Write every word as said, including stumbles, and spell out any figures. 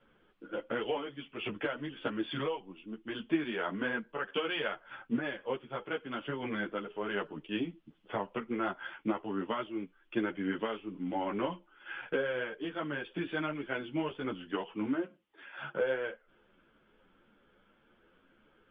Εγώ ο ίδιος προσωπικά μίλησα με συλλόγους, με επιμελητήρια, με πρακτορία, με ότι θα πρέπει να φύγουν τα λεωφορεία από εκεί, θα πρέπει να, να αποβιβάζουν και να επιβιβάζουν μόνο. Ε, είχαμε στήσει έναν μηχανισμό ώστε να τους διώχνουμε. Ε,